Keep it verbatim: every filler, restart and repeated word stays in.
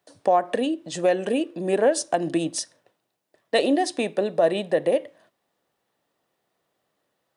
pottery, jewelry, mirrors, and beads. The Indus people buried the dead